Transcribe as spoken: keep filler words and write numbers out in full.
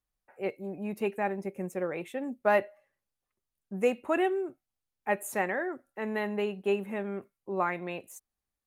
it, you, you take that into consideration. But they put him at center, and then they gave him line mates